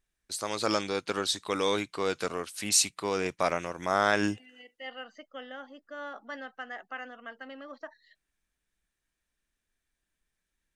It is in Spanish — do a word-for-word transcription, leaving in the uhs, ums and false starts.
Estamos hablando de terror psicológico, de terror físico, de paranormal. Eh, terror psicológico, bueno, pana- paranormal también me gusta.